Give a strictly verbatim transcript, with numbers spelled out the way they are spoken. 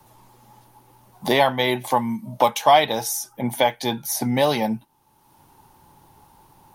They are made from botrytis-infected Simmelian.